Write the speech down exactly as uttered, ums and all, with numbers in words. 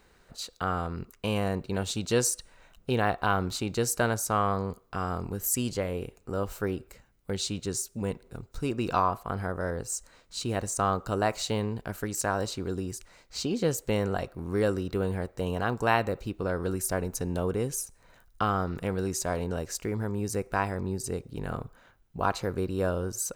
Um, and, you know, she just, you know, um, she just done a song um, with C J, Lil Freak, where she just went completely off on her verse. She had a song, Collection, a freestyle that she released. She's just been, like, really doing her thing. And I'm glad that people are really starting to notice um, and really starting to, like, stream her music, buy her music, you know, watch her videos.